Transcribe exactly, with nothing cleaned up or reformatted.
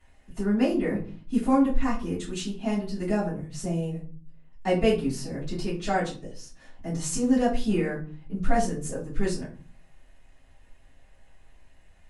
With the remainder he formed a package which he handed to the governor, saying, "I beg you, sir, to take charge of this, and to seal it up here in presence of the prisoner."